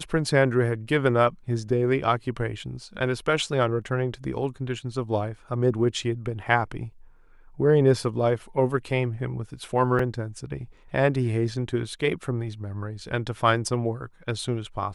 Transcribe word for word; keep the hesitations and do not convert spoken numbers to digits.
Prince Andrew had given up his daily occupations, and especially on returning to the old conditions of life amid which he had been happy, weariness of life overcame him with its former intensity, and he hastened to escape from these memories and to find some work as soon as possible.